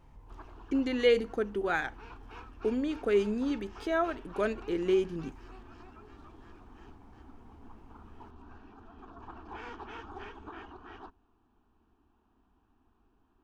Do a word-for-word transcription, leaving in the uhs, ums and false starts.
inde leydi Côte d'Ivoire ummi koye ñiiɓe kewɗe gonɗe e leydi ndi